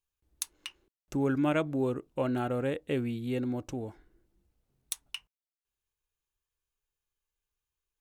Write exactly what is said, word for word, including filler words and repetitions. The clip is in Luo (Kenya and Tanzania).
Thuol marabuor onarore e wi yien motwo.